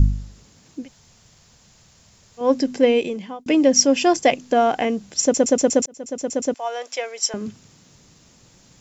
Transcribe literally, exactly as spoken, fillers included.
role to play in helping the social sector and volunteerism.